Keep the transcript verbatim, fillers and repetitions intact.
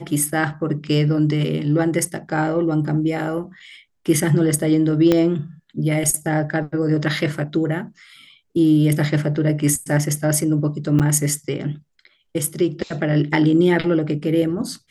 quizás porque donde lo han destacado, lo han cambiado, quizás no le está yendo bien, ya está a cargo de otra jefatura y esta jefatura quizás está siendo un poquito más este, estricta para alinearlo a lo que queremos.